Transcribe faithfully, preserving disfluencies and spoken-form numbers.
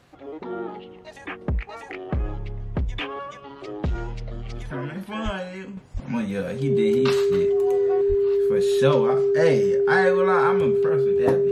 Coming for you. Well, yeah, he did his shit. For sure. I, hey, I ain't gonna lie, I'm impressed with that.